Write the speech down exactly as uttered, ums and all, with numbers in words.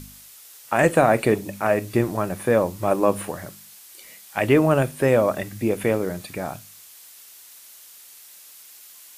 I thought I could, I didn't want to fail my love for him. I didn't want to fail and be a failure unto God.